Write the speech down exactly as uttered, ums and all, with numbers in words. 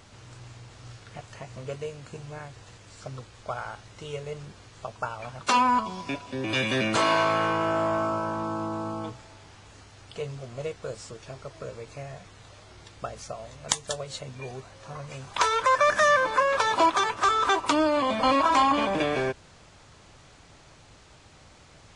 แฮชแท็กมันก็เด้งขึ้นมากสนุกกว่าที่จะเล่นเปล่าๆนะครับเกมผมไม่ได้เปิดสุดครับก็เปิดไว้แค่บ่ายสองอันนี้ก็ไว้ใช้บลูเท่านั้นเอง